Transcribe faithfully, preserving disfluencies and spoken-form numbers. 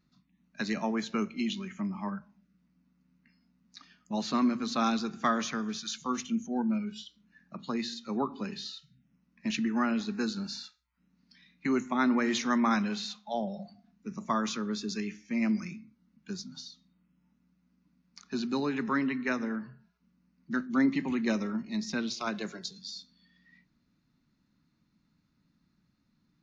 as he always spoke easily from the heart. While some emphasize that the fire service is first and foremost a place, a workplace, and should be run as a business, he would find ways to remind us all that the fire service is a family business. His ability to bring together, bring people together and set aside differences